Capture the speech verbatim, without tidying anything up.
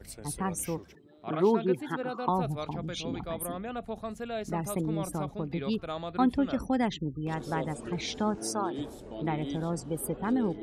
روحی همخواه و خاموشی در سنین سالخوردگی آنطور که خودش میگوید بعد از هشتاد سال در اعتراض به ستم